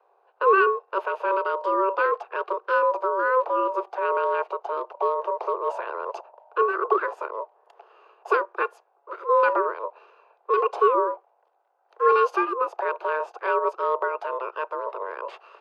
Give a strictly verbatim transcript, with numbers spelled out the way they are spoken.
And then, if I find that I do all that, I can end the long periods of time I have to take being completely silent. And that would be awesome. So, that's number one. Number two, when I started this podcast, I was a bartender at the Lincoln Lounge.